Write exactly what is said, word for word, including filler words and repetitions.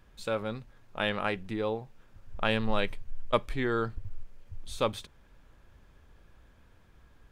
seven. I am ideal. I am like a pure substance.